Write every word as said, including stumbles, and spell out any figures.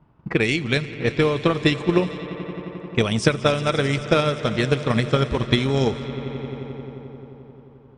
Increíble. Este otro artículo que va insertado en la revista también del cronista deportivo